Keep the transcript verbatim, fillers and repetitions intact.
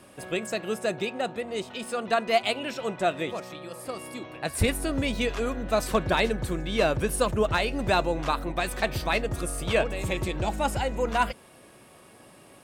Springs größter Gegner bin nicht ich, sondern der Englischunterricht. Hoshi, you're so stupid. Erzählst du mir hier irgendwas von deinem Turnier? Willst doch nur Eigenwerbung machen, weil es kein Schwein interessiert. Oh, fällt dir noch was ein, wonach